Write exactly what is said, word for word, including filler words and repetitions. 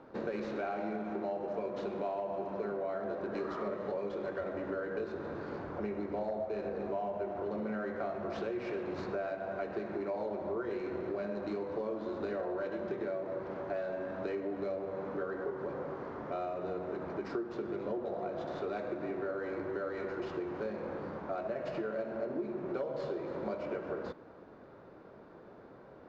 Face value from all the folks involved with Clearwire that the deal's going to close and they're going to be very busy. I mean, we've all been involved in preliminary conversations that I think we'd all agree when the deal closes, they are ready to go and they will go very quickly. Uh, the, the, the troops have been mobilized, so that could be a very, very interesting thing uh, next year, and, and we don't see much difference.